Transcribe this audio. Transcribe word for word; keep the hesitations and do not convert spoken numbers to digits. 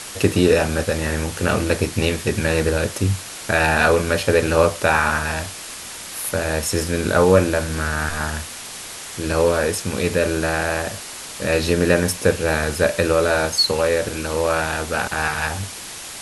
كتير عامة، يعني ممكن أقول لك اتنين في دماغي دلوقتي. آه، أول مشهد اللي هو بتاع في السيزون الأول، لما اللي هو اسمه ايه ده، اللي جيمي لانستر زق الولد الصغير اللي هو بقى